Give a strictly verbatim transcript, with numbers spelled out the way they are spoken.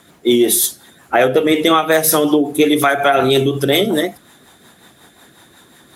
Isso. Aí eu também tenho uma versão do que ele vai para a linha do trem, né?